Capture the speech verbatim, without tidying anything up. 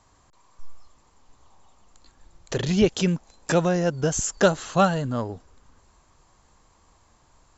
треккинговая доска final